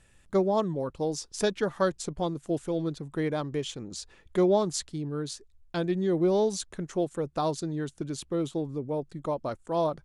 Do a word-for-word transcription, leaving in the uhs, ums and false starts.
Go on, mortals, set your hearts upon the fulfillment of great ambitions. Go on, schemers, and in your wills control for a thousand years the disposal of the wealth you got by fraud.